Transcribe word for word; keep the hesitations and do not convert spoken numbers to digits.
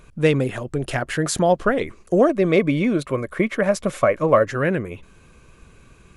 They may help in capturing small prey, or they may be used when the creature has to fight a larger enemy.